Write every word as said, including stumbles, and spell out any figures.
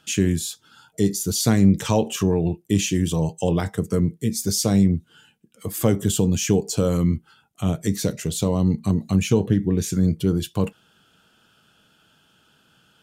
issues. It's the same cultural issues or, or lack of them. It's the same focus on the short term, uh, et cetera. So I'm, I'm I'm sure people listening to this podcast